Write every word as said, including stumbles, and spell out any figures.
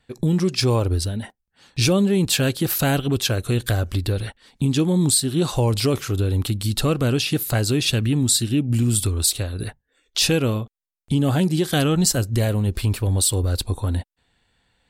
اون رو جار بزنه. ژانر این ترک یه فرق با ترک‌های قبلی داره. اینجا ما موسیقی هارد راک رو داریم که گیتار براش یه فضای شبیه موسیقی بلوز درست کرده. چرا؟ این آهنگ دیگه قرار نیست از درون پینک با ما صحبت بکنه.